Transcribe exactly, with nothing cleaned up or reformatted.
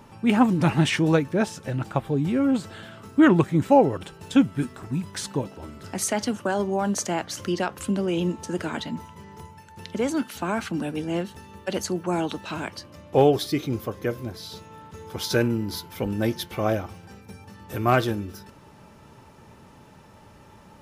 We haven't done a show like this in a couple of years. We're looking forward to Book Week Scotland. A set of well-worn steps lead up from the lane to the garden. It isn't far from where we live, but it's a world apart. All seeking forgiveness for sins from nights prior, imagined